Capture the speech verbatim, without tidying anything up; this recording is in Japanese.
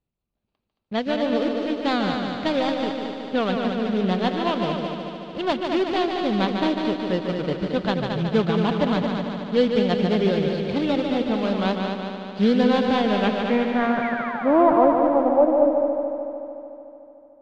ラジオネームうっすーさん、しっかり秋。今日は久しぶりに長ズボンです。今、中間試験真っ最中ということで、図書館の勉強頑張ってます。良い点が取れるようにしっかりやりたいと思います。じゅうななさいの学生さん、もうおいしいもの盛りです。